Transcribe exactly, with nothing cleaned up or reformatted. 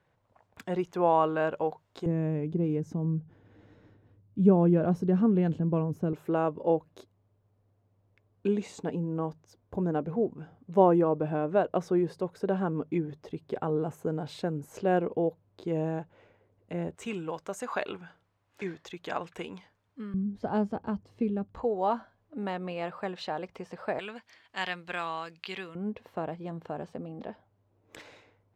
ritualer och eh, grejer som jag gör. Alltså det handlar egentligen bara om self-love och lyssna inåt på mina behov. Vad jag behöver. Alltså just också det här med att uttrycka alla sina känslor och eh, eh, tillåta sig själv. Uttrycka allting. Mm. Så alltså att fylla på med mer självkärlek till sig själv är en bra grund för att jämföra sig mindre.